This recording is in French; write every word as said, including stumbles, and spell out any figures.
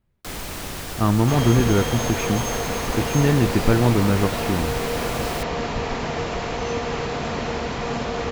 À un moment donné de la construction, ce tunnel n'était pas loin de Major Sioule.